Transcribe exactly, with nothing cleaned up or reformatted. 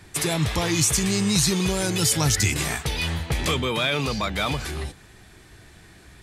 Там поистине неземное наслаждение. Побываю на Багамах.